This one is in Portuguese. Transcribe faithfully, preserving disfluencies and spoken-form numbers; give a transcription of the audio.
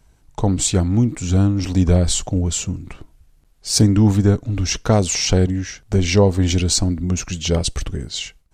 como se há muitos anos lidasse com o assunto. Sem dúvida, um dos casos sérios da jovem geração de músicos de jazz portugueses.